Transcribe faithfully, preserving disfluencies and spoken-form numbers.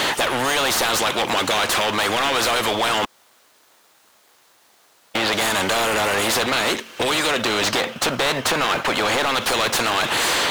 That really sounds like what my guy told me when I was overwhelmed. Again and da da da da. He said, mate, all you got to do is get to bed tonight, put your head on the pillow tonight,